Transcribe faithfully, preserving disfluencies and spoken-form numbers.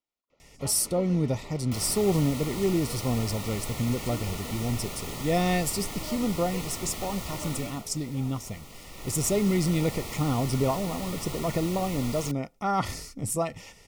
a stone with a head and a sword on it, but it really is just one of those objects that can look like a head if you want it to. Yeah, it's just the human brain just respond patterns in absolutely nothing. It's the same reason you look at clouds and be like, oh, that one looks a bit like a lion, doesn't it? Ah, it's like,